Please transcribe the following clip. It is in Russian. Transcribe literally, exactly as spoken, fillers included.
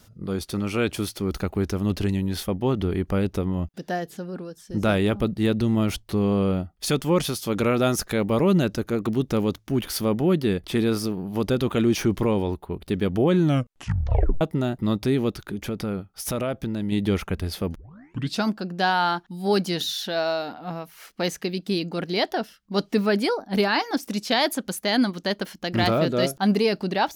То есть он уже чувствует какую-то внутреннюю несвободу, и поэтому... Пытается вырваться. Да, я, я думаю, что все творчество гражданской обороны — это как будто вот путь к свободе через вот эту колючую проволоку. Тебе больно, но ты вот что-то с царапинами идешь к этой свободе. Причем, когда вводишь э, в поисковике Егор Летов, вот ты вводил, реально встречается постоянно вот эта фотография. Да, То да. есть Андрея Кудрявцева